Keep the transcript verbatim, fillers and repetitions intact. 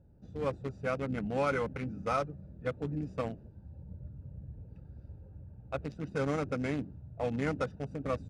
associado à memória, ao aprendizado e à cognição. A testosterona também aumenta as concentrações